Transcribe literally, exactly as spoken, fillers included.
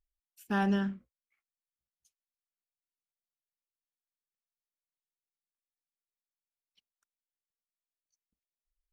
فأنا